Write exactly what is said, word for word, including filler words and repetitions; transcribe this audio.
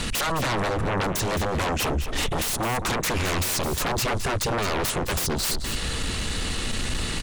John Dalrymple went to live in Belgium, in a small country house some twenty or thirty miles from Brussels.